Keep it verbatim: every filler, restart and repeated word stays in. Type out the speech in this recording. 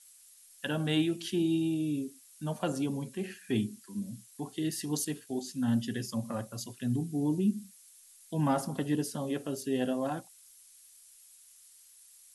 era meio que não fazia muito efeito, né? Porque se você fosse na direção que ela está sofrendo bullying, o máximo que a direção ia fazer era lá